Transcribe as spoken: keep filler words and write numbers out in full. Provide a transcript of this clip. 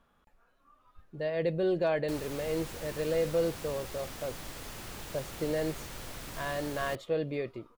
The edible garden remains a reliable source of sustenance and natural beauty.